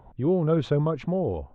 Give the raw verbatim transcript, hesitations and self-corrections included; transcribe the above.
You all know so much more.